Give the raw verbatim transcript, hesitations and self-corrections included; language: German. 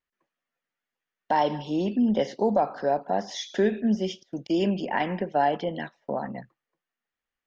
Beim Heben des Oberkörpers stülpen sich zudem die Eingeweide nach vorne.